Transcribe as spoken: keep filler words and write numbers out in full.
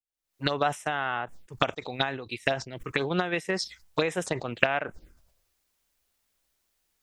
no vas a toparte con algo quizás, ¿no? Porque algunas veces puedes hasta encontrar